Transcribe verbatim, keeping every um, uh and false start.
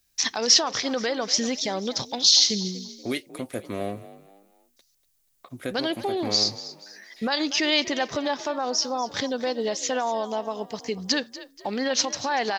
A reçu un prix Nobel en physique et un autre en chimie. Oui, complètement. Complètement, Bonne complètement. réponse. Marie Curie était la première femme à recevoir un prix Nobel et la seule à en avoir remporté deux. En mille neuf cent trois, elle a